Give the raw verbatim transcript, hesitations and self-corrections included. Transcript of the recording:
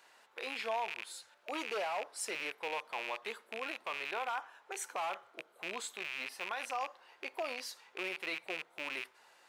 em jogos. O ideal seria colocar um water cooler para melhorar, mas claro, o custo disso é mais alto e com isso eu entrei com um cooler